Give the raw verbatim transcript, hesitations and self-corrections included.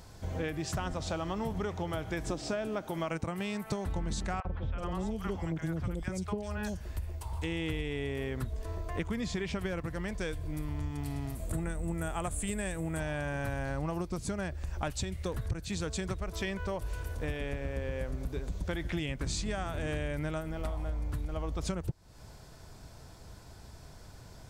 Eh, distanza sella manubrio, come altezza sella, come arretramento, come scarpe sella manubrio, come inclinazione e, e quindi si riesce a avere praticamente mh, un, un, alla fine un, una valutazione al cento, precisa al cento per cento eh, per il cliente, sia eh, nella, nella, nella valutazione